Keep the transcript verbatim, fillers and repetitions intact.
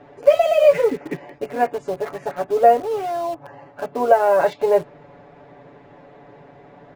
תקרא את הסוף, איך עושה חתולה? מיהו? חתולה אשכנז